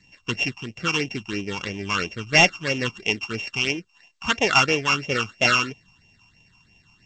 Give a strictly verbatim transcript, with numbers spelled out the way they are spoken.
which you can put into Google and learn. So that's one that's interesting. A couple other ones that are found